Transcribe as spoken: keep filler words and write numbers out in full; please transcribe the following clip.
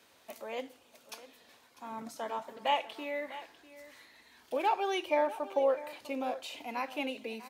bread. Um, start off at the back here. We don't really care for pork too much, and I can't eat beef